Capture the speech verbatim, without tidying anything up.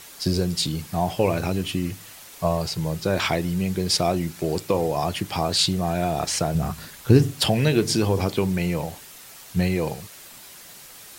直升机，然后后来他就去呃什么在海里面跟鲨鱼搏斗啊，去爬喜马拉雅山啊。可是从那个之后，他就没有没有